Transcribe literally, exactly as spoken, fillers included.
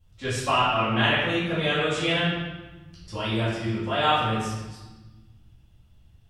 just spot automatically coming out of Oceania. That's why you have to do the playoff, and it's